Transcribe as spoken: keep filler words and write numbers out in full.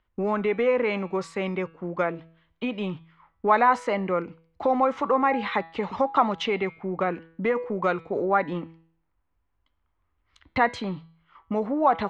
wonde be renugo sende kugal. Ɗiɗi, wala sendol. Ko moy fu ɗo mari hakke hokka mo cede kugal be kugal ko o waɗi. Tati, mo huwata